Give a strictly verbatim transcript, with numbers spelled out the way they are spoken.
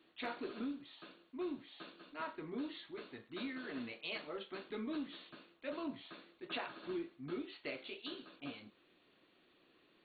Chocolate mousse. Mousse. Not the moose with the deer and the antlers, but the moose. The moose. The chocolate mousse that you eat. And